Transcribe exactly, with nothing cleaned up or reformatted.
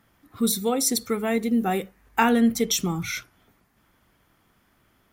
whose voice is provided by Alan Titchmarsh.